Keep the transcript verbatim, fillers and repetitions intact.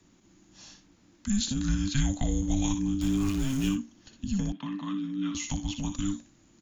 Песня для детей, у кого была на день рождения, ему только один лет, что посмотрел.